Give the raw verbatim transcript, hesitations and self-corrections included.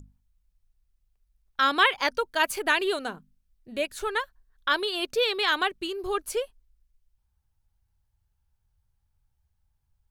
আমার এত কাছে দাঁড়িয়ো না! দেখছো না আমি এটিএমে আমার পিন ভরছি?